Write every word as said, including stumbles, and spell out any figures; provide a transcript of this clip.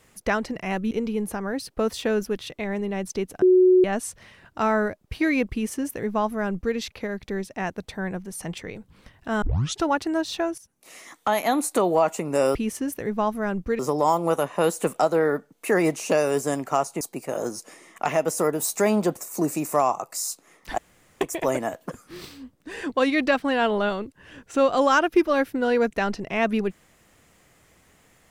Downton Abbey, Indian Summers, both shows which air in the United States on P B S, are period pieces that revolve around British characters at the turn of the century. Um, are you still watching those shows? I am still watching those pieces that revolve around British, along with a host of other period shows and costumes, because I have a sort of strange of floofy frocks. I can't explain it. Well, you're definitely not alone. So a lot of people are familiar with Downton Abbey, which